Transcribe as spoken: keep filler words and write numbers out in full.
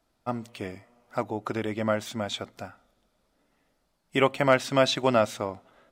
함께 하고 그들에게 말씀하셨다. 이렇게 말씀하시고 나서